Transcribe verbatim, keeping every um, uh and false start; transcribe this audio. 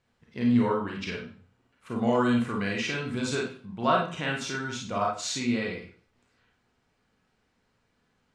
in your region. For more information, visit blood cancers dot c a.